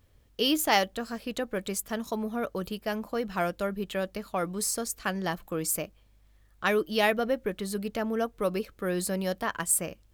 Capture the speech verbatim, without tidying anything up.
এই স্বায়ত্তশাসিত প্ৰতিষ্ঠানসমূহৰ অধিকাংশই ভাৰতৰ ভিতৰতে সৰ্বোচ্চ স্থান লাভ কৰিছে আৰু ইয়াৰ বাবে প্ৰতিযোগিতামূলক প্ৰৱেশ প্ৰয়োজনীয়তা আছে।